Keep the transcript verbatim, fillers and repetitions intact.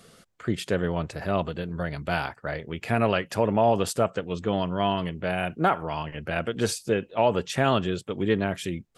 preached everyone to hell, but didn't bring them back, right? We kind of like told them all the stuff that was going wrong and bad, not wrong and bad, but just that all the challenges, but we didn't actually